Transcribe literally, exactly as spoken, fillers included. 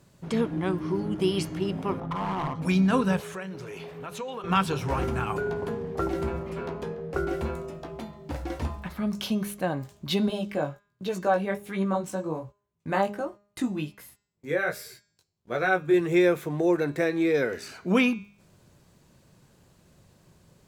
Don't know who these people are. We know they're friendly. That's all that matters right now. I'm from Kingston, Jamaica. Just got here three months ago. Michael, two weeks. Yes, but I've been here for more than ten years. We...